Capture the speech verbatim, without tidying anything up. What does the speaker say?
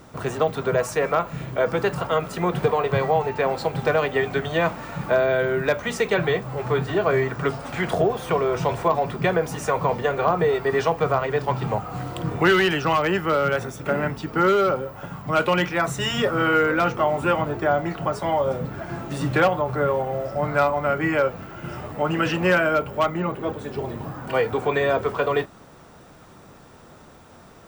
Présidente de la C M A, euh, peut-être un petit mot tout d'abord les Baillerois, on était ensemble tout à l'heure il y a une demi-heure, euh, la pluie s'est calmée on peut dire, il pleut plus trop sur le champ de foire en tout cas, même si c'est encore bien gras, mais, mais les gens peuvent arriver tranquillement. Oui oui, les gens arrivent, euh, là ça s'est calmé un petit peu, euh, on attend l'éclaircie, euh, là par onze heures on était à mille trois cents euh, visiteurs, donc euh, on, on, a, on avait, euh, on imaginait euh, trois mille en tout cas pour cette journée. Oui, donc on est à peu près dans les...